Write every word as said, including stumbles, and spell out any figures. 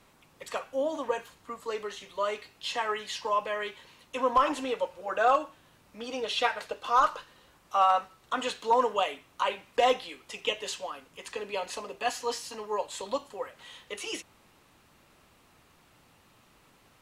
It's got all the red fruit flavors you'd like, cherry, strawberry. It reminds me of a Bordeaux meeting a Chateauneuf du Pape. Um, I'm just blown away. I beg you to get this wine. It's going to be on some of the best lists in the world, so look for it. It's easy.